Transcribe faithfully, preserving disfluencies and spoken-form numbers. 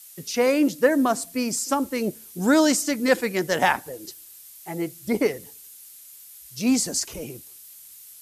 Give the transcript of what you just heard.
to change, there must be something really significant that happened. And it did. Jesus came.